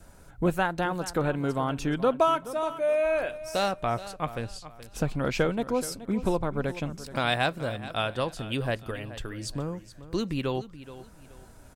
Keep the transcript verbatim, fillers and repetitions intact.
With that down, let's go ahead and move on to the box office. The box office. Second row show. Nicholas, will you pull up our predictions? I have them. Uh, Dalton, you had Gran Turismo, Blue Beetle,